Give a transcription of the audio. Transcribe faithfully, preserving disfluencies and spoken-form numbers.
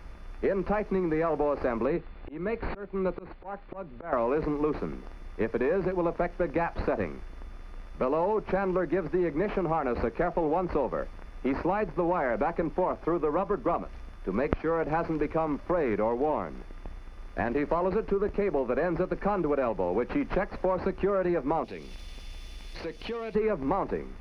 In tightening the elbow assembly, he makes certain that the spark plug barrel isn't loosened. If it is, it will affect the gap setting. Below, Chandler gives the ignition harness a careful once-over. He slides the wire back and forth through the rubber grommet to make sure it hasn't become frayed or worn. And he follows it to the cable that ends at the conduit elbow, which he checks for security of mounting. Security of mounting.